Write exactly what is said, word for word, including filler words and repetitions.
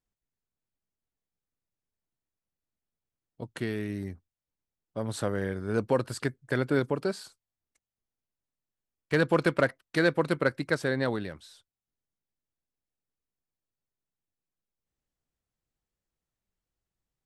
Ok, vamos a ver, de deportes, ¿qué te late de deportes? ¿Qué deporte, prac- qué deporte practica Serena Williams?